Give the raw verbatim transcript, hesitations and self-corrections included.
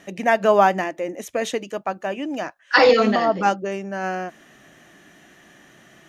ginagawa natin especially kapagka yun nga, Ayaw may mga natin. bagay na